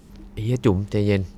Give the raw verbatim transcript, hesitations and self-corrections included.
ไอ้เหี้ยจุ๋มใจเย็น